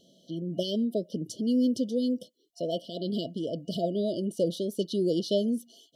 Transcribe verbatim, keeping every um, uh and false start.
them for continuing to drink. So like how to not be a downer in social situations,